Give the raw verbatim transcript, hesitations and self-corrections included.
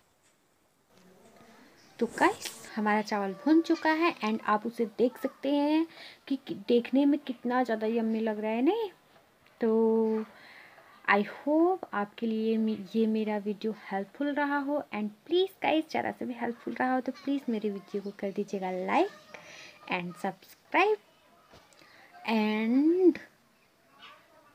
तो गाइस हमारा चावल भुन चुका है एंड आप उसे देख सकते हैं कि देखने में कितना ज़्यादा यम्मी लग रहा है नहीं। तो आई होप आपके लिए ये मेरा वीडियो हेल्पफुल रहा हो एंड प्लीज़ गाइस ज़रा से भी हेल्पफुल रहा हो तो प्लीज़ मेरे वीडियो को कर दीजिएगा लाइक एंड सब्सक्राइब एंड